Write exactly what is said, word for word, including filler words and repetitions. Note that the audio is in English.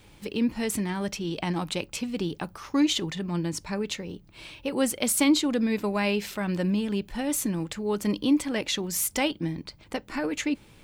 Impersonality and objectivity are crucial to modernist poetry. It was essential to move away from the merely personal towards an intellectual statement that poetry